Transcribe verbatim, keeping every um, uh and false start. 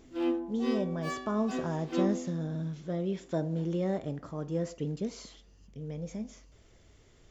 me and my spouse are just err very familiar and cordial strangers in many sense